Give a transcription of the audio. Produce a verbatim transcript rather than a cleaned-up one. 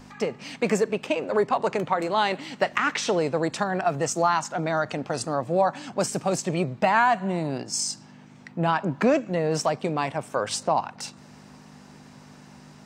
because it became the Republican Party line that actually the return of this last American prisoner of war was supposed to be bad news, not good news like you might have first thought.